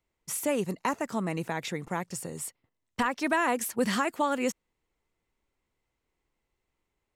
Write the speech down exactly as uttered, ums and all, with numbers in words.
safe and ethical manufacturing practices. Pack your bags with high-quality